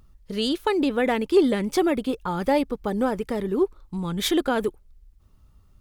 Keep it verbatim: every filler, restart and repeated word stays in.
Refund ఇవ్వడానికి లంచం అడిగే ఆదాయపు పన్ను అధికారులు మనుషులు కాదు.